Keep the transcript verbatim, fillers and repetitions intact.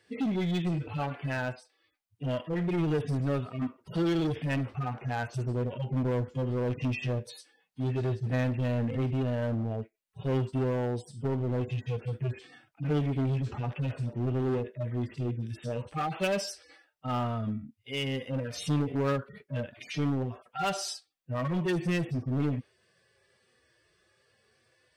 if you're using the podcast, uh, everybody who listens knows I'm clearly a fan of podcasts as a way to open doors, build relationships, use it as demand gen, A D M, like close deals, build relationships. Like this, I believe you can use a podcast like literally at every stage of the sales process. Um, and, and I've seen it work uh, extremely well for us in our own business and for me.